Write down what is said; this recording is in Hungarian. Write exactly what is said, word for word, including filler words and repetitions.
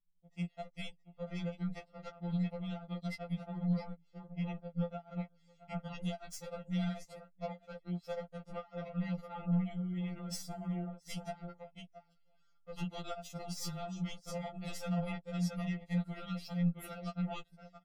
Az ugodás rosszul, mint szavak, ezen a héten, ezen a héten különösen, különösen volt,